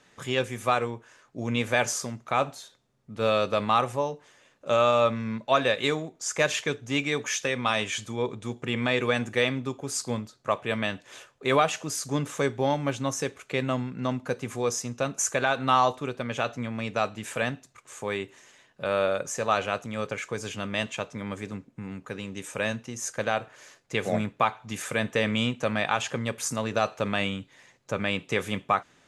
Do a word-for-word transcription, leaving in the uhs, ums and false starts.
reavivar o, o universo um bocado da, da Marvel. Um, olha, eu, se queres que eu te diga, eu gostei mais do, do primeiro Endgame do que o segundo, propriamente. Eu acho que o segundo foi bom, mas não sei porque não, não me cativou assim tanto. Se calhar na altura também já tinha uma idade diferente, porque foi, uh, sei lá, já tinha outras coisas na mente, já tinha uma vida um, um bocadinho diferente e se calhar teve um impacto diferente em mim também. Acho que a minha personalidade também, também teve impacto